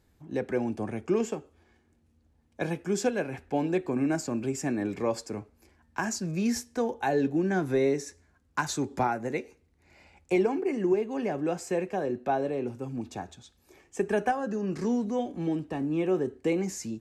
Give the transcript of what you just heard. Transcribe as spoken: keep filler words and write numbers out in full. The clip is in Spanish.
le pregunta un recluso. El recluso le responde con una sonrisa en el rostro. ¿Has visto alguna vez a su padre? El hombre luego le habló acerca del padre de los dos muchachos. Se trataba de un rudo montañero de Tennessee